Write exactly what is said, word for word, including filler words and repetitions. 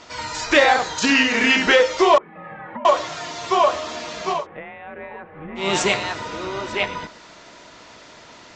Steph G Ribeco. Music, music.